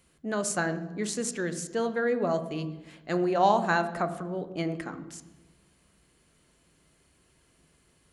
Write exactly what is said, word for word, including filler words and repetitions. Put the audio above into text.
No, son, your sister is still very wealthy, and we all have comfortable incomes.